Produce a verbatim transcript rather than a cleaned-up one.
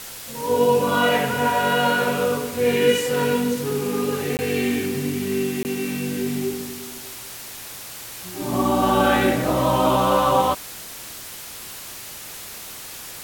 O my help, hasten to aid me. My God.